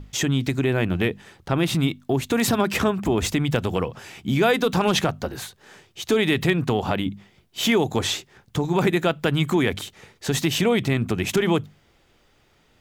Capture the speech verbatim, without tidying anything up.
一緒にいてくれないので、試しにお一人様キャンプをしてみたところ、意外と楽しかったです。一人でテントを張り、火を起こし、特売で買った肉を焼き、そして広いテントで一人ぼっち。